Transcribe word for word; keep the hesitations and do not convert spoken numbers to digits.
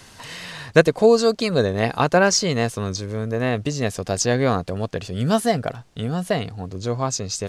だって工場勤務でね、新しいね、その自分でね、ビジネスを立ち上げようなんて思ってる人いませんから。いませんよ。ほんと情報発信して